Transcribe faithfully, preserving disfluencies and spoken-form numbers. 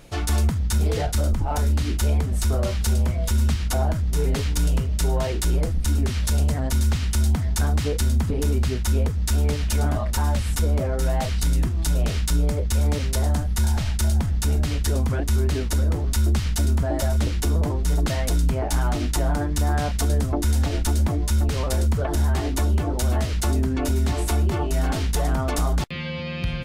Hit up a party in Spokane. Keep up with me, boy, if you can. I'm getting faded, you're getting drunk. I stare at you, can't get enough. We make a run through the room to light up the boom. Tonight, yeah, I'm gonna bloom. You're behind me, what do you see? I'm down on